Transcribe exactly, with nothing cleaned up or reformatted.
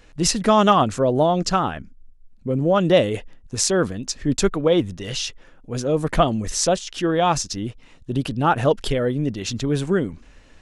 This had gone on for a long time, when one day the servant who took away the dish was overcome with such curiosity that he could not help carrying the dish into his room.